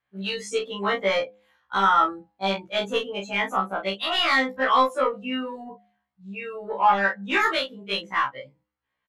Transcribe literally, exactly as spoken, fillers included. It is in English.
you sticking with it, um, and, and taking a chance on something, and, but also you, you are, you're making things happen.